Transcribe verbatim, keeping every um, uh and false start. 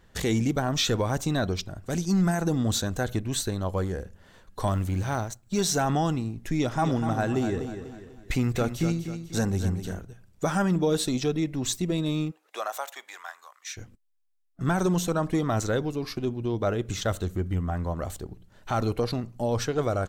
خیلی به هم شباهتی نداشتن، ولی این مرد مسن‌تر که دوست این آقای کانویل هست یه زمانی توی همون محله پینتاکی زندگی می‌کرده و همین باعث ایجاد یه دوستی بین این دو نفر توی بیرمنگام میشه. مرد مسترم توی مزرعه بزرگ شده بود و برای پیشرفتش به بیرمنگام رفته بود. هر دوتاشون عاشق ورق